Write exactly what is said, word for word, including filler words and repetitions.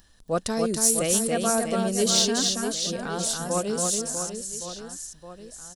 What are what you are saying, saying about the militia? He asked Boris.